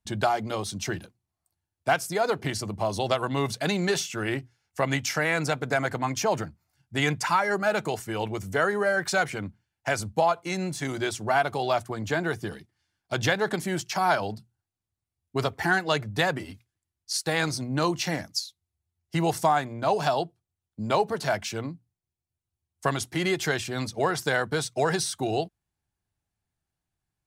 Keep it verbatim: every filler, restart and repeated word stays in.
to diagnose and treat it. That's the other piece of the puzzle that removes any mystery from the trans epidemic among children. The entire medical field, with very rare exception, has bought into this radical left-wing gender theory. A gender-confused child with a parent like Debbie stands no chance. He will find no help, no protection from his pediatricians or his therapist or his school.